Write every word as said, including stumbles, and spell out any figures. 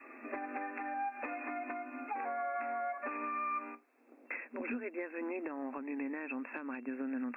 Bonjour et bienvenue dans Remue Ménage en Femme Radio Zone